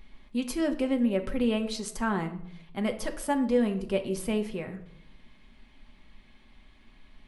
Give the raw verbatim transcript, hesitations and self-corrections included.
You two have given me a pretty anxious time, and it took some doing to get you safe here.